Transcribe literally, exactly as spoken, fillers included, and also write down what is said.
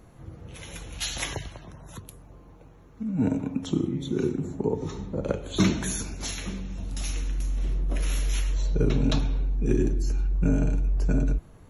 One, two, three, four, five, six, seven, eight, nine, ten.